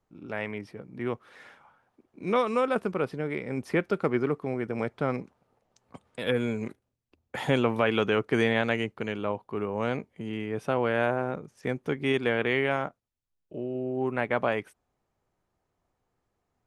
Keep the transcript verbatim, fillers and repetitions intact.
la emisión. Digo, no, no las temporadas, sino que en ciertos capítulos como que te muestran el, los bailoteos que tiene Anakin con el lado oscuro, weón. Y esa weá siento que le agrega una capa extra.